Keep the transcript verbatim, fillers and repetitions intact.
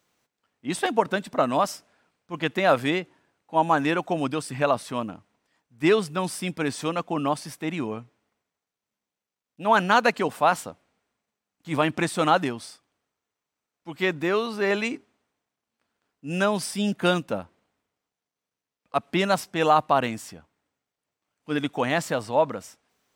Isso é importante para nós, porque tem a ver com a maneira como Deus se relaciona. Deus não se impressiona com o nosso exterior. Não há nada que eu faça que vai impressionar Deus. Porque Deus, ele não se encanta apenas pela aparência. Quando ele conhece as obras,